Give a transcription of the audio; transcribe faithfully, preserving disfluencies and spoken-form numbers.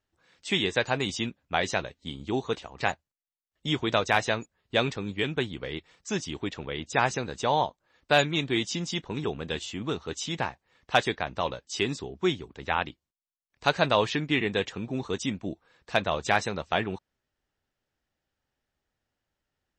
却也在他内心埋下了隐忧和挑战。一回到家乡，杨成原本以为自己会成为家乡的骄傲，但面对亲戚朋友们的询问和期待，他却感到了前所未有的压力。他看到身边人的成功和进步，看到家乡的繁荣。